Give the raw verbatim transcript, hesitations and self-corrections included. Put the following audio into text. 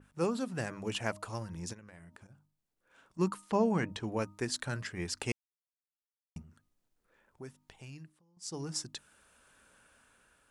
those of them which have colonies in America, look forward to what this country is capable of with painful solicitude.